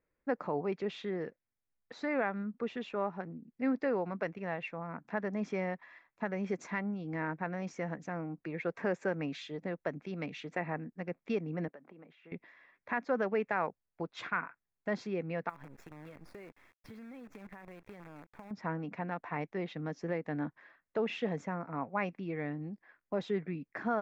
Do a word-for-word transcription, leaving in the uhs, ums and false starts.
的口味就是，虽然不是说很，因为对我们本地来说啊，它的那些它的一些餐饮啊，它的那些很像，比如说特色美食，那个本地美食，在它那个店里面的本地美食，它做的味道不差，但是也没有到很惊艳，所以其实那一间咖啡店呢，通常你看到排队什么之类的呢，都是很像啊、外地人或是旅客